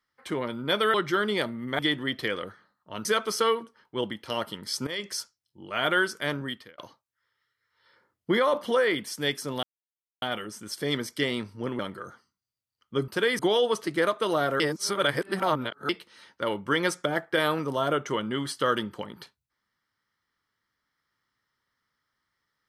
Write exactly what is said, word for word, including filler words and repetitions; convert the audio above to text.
to another journey of Magade Retailer. On this episode, we'll be talking snakes, ladders, and retail. We all played Snakes and Ladders, this famous game, when we were younger. The, today's goal was to get up the ladder and so that I hit it on a rake that would bring us back down the ladder to a new starting point.